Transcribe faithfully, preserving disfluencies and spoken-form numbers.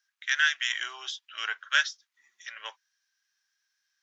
Can I be used to request invocation?